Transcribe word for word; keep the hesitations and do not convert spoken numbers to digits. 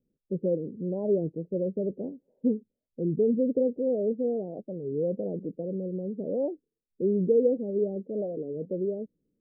pues no había crucero cerca. Entonces creo que eso hasta me ayudó para quitarme el mal sabor. Y yo ya sabía que lo de las baterías